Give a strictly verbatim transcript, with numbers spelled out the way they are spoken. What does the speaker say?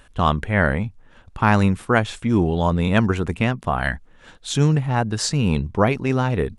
Tom Perry, piling fresh fuel on the embers of the campfire, soon had the scene brightly lighted.